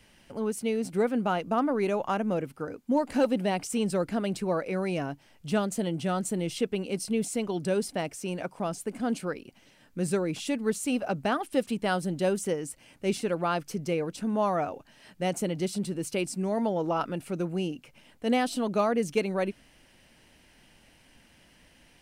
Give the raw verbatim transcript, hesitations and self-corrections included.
Saint Louis News, driven by Bommarito Automotive Group. More COVID vaccines are coming to our area. Johnson and Johnson is shipping its new single-dose vaccine across the country. Missouri should receive about fifty thousand doses. They should arrive today or tomorrow. That's in addition to the state's normal allotment for the week. The National Guard is getting ready.